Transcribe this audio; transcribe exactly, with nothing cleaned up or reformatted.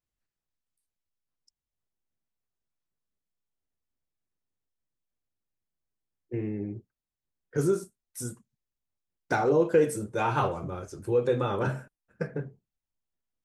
嗯，可是只打 L O 可以只打好玩吗？只不会被骂吗？